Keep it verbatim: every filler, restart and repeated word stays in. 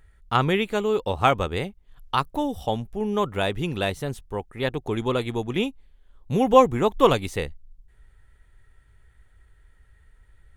আমেৰিকালৈ অহাৰ বাবে আকৌ সম্পূৰ্ণ ড্ৰাইভিং লাইচেঞ্চ প্ৰক্ৰিয়াটো কৰিব লাগিব বুলি মোৰ বৰ বিৰক্ত লাগিছে।